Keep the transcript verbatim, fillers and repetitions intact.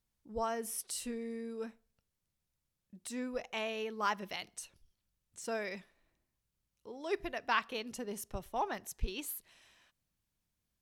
was to do a live event. So looping it back into this performance piece,